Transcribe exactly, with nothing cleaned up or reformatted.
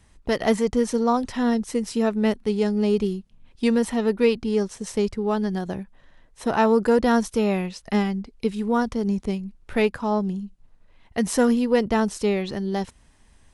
But as it is a long time since you have met the young lady, you must have a great deal to say to one another. So I will go downstairs, and, if you want anything, pray call me." And so he went downstairs and left